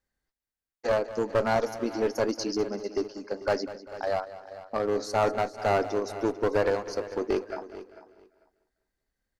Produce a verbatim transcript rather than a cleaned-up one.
यार तो बनारस भी ढेर सारी चीजें मैंने देखी, गंगा जी में आया और वो सारनाथ का जो स्तूप वगैरह है उन सबको देखा।